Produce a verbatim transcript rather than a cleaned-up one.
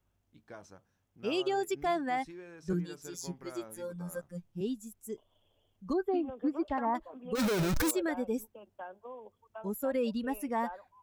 営業時間は土日祝日を除く平日ごぜんくじからごごろくじまでです。恐れ入りますが、